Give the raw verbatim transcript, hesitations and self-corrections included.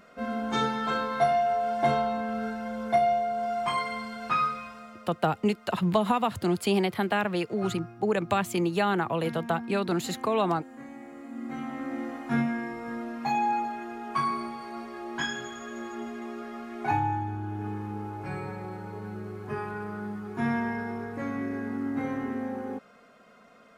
Tota, nyt havahtunut siihen, että hän tarvii uusi, uuden passin, niin Jaana oli tota, joutunut siis kolmaan.